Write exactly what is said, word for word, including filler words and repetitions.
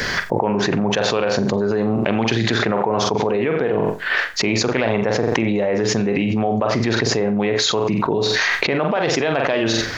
o conducir muchas horas, entonces hay, hay muchos sitios que no conozco por ello, pero sí he visto que la gente hace actividades de senderismo, va a sitios que se ven muy exóticos, que no parecieran lacayos.